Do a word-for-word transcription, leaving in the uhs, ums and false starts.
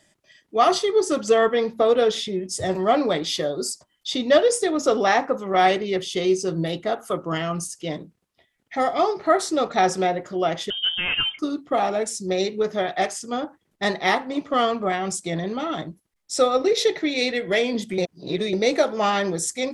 While she was observing photo shoots and runway shows, she noticed there was a lack of variety of shades of makeup for brown skin. Her own personal cosmetic collection include products made with her eczema and acne-prone brown skin in mind. So Alicia created Range Beauty, a makeup line with skin